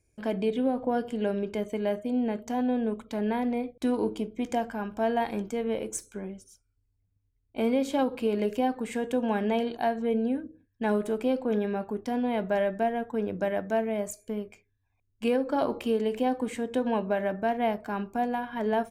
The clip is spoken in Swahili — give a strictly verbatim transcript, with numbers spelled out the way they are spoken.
Kadiriwa kuwa kilomita thelathini na tano nukta nane tu ukipita Kampala Entebbe Express. Endesha ukielekea kushoto mwa Nile Avenue na utokee kwenye makutano ya barabara kwenye barabara ya Speke. Geuka ukielekea kushoto mwa barabara ya Kampala halafu